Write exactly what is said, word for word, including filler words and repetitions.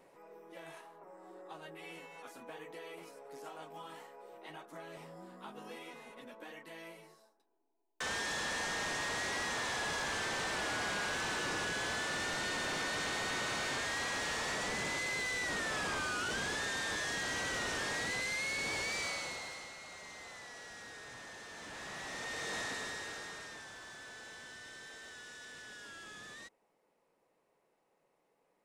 Yeah, all I need are some better days, cause all I want, and I pray, I believe in the better days.